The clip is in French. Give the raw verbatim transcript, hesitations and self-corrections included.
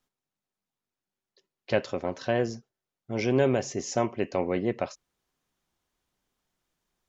quatre-vingt-treize, un jeune homme assez simple est envoyé par